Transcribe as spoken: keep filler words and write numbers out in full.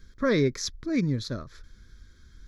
Pray explain yourself."